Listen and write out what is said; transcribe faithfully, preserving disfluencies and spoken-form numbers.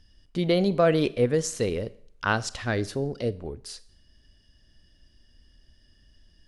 Did anybody ever see it? Asked Hazel Edwards.